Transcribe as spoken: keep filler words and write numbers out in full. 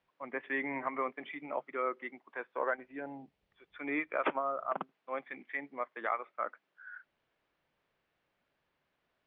Und deswegen haben wir uns entschieden, auch wieder gegen Protest zu organisieren. Zunächst erstmal am neunzehnten zehnten, was der Jahrestag